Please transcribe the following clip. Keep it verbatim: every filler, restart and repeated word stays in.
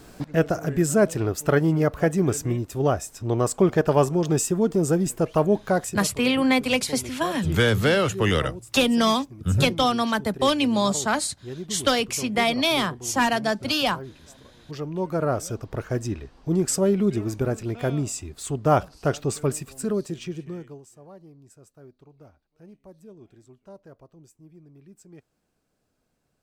Это обязательно. В стране необходимо сменить власть. Но насколько это возможно сегодня, зависит от того, как... Να στείλουν τη λέξη φεστιβάλ. Βεβαίως, πολύ ωραία. Και ενώ mm-hmm. και το ονοματεπώνυμό σας στο εξήντα εννέα σαράντα τρία уже много раз это проходили. У них свои люди в избирательной комиссии, в судах, так что сфальсифицировать очередное голосование им не составит труда. Они подделают результаты, а потом с невинными лицами